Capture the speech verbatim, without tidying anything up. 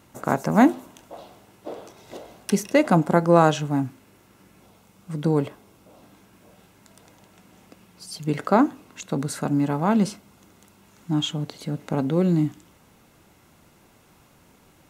Закатываем и стеком проглаживаем вдоль стебелька, чтобы сформировались наши вот эти вот продольные